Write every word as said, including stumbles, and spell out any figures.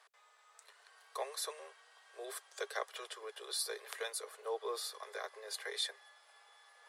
Gongsun moved the capital to reduce the influence of nobles on the administration.